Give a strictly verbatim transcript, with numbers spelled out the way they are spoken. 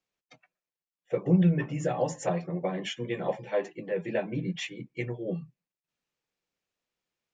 Verbunden mit dieser Auszeichnung war ein Studienaufenthalt in der Villa Medici in Rom.